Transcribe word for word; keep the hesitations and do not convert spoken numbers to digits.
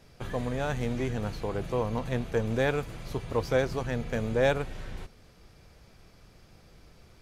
Las comunidades indígenas sobre todo, ¿no? Entender sus procesos, entender